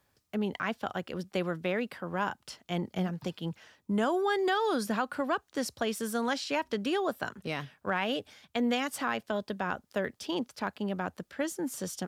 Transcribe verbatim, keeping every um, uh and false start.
I mean, I felt like it was they were very corrupt. And, and I'm thinking, no one knows how corrupt this place is unless you have to deal with them. Yeah. Right? And that's how I felt about thirteenth, talking about the prison system.